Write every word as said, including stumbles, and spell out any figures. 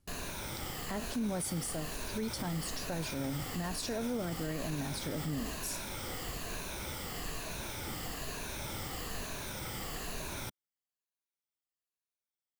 Atkin was himself three times treasurer, master of the library, and master of meats.